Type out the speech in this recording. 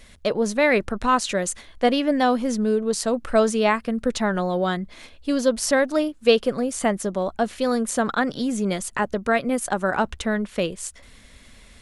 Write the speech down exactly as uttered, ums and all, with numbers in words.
It was very preposterous that even though his mood was so prosaic and paternal a one, he was absurdly, vacantly sensible of feeling some uneasiness at the brightness of her upturned face.